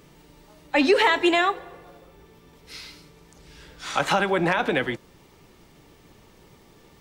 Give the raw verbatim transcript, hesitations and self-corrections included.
Are you happy now? I thought it wouldn't happen every